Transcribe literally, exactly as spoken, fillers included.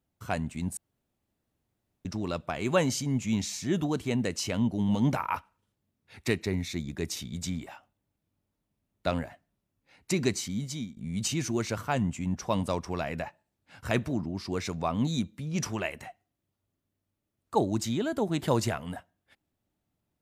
汉军住了百万新军十多天的强攻猛打，这真是一个奇迹呀！当然，这个奇迹与其说是汉军创造出来的，还不如说是王毅逼出来的。狗急了都会跳墙呢。